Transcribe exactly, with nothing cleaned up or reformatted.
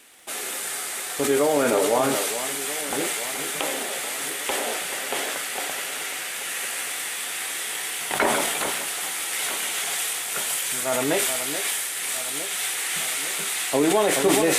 Put it all in a one. You gotta mix. You gotta mix. You gotta mix. Oh, we want to cook this